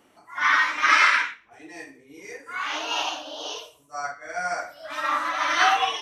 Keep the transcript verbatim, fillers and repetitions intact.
My name is